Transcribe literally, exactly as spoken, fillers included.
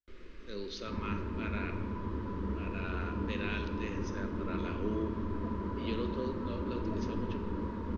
se usa más para, para Peraltes, o sea, para la U, y yo lo, to- lo, lo utilizo mucho.